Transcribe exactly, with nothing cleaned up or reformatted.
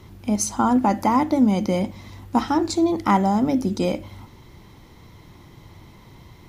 اسهال و درد معده و همچنین علائم دیگه